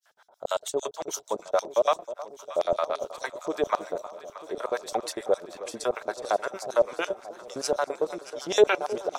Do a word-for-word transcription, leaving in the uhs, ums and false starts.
아, 최고 통수권자와 코드망과 여러 가지 정책과 비전을 가지지 않은 사람을 인사하는 것은 이해를 합니다.